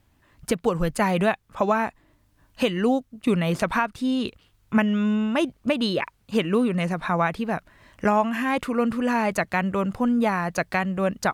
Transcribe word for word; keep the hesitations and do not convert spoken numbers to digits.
เจ็บปวดหัวใจด้วยเพราะว่าเห็นลูกอยู่ในสภาพที่มันไม่ไม่ดีอ่ะเห็นลูกอยู่ในสภาวะที่แบบร้องไห้ทุรนทุรายจากการโดนพ่นยาจากการโดนเจาะ